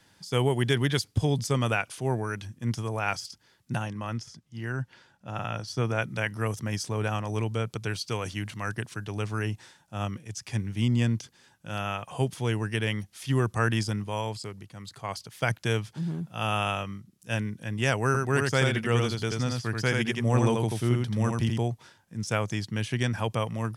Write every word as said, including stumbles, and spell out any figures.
So what we did, we just pulled some of that forward into the last nine months, year, uh, so that that growth may slow down a little bit, but there's still a huge market for delivery. Um, it's convenient. Uh, hopefully we're getting fewer parties involved, so it becomes cost effective. Mm-hmm. Um, and, and yeah, we're, we're, we're excited, excited to grow, grow this business. business. We're, we're excited to get more local food to more people in Southeast Michigan, help out more